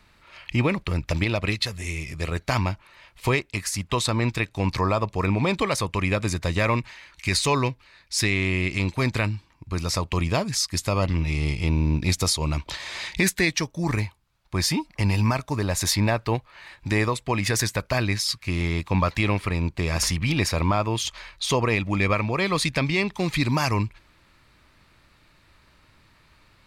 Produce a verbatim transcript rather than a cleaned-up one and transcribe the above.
Y bueno, también la brecha de, de Retama fue exitosamente controlado por el momento. Las autoridades detallaron que solo se encuentran pues las autoridades que estaban eh, en esta zona. Este hecho ocurre, pues sí, en el marco del asesinato de dos policías estatales que combatieron frente a civiles armados sobre el Boulevard Morelos, y también confirmaron